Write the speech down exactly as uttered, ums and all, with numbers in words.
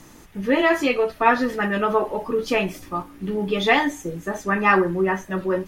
"Wyraz jego twarzy znamionował okrucieństwo, długie rzęsy zasłaniały mu jasnobłękitne